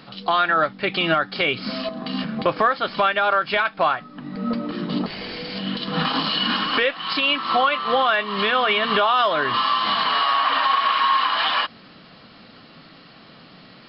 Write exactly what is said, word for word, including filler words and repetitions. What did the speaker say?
honor of picking our case. But first, let's find out our jackpot. fifteen point one million dollars.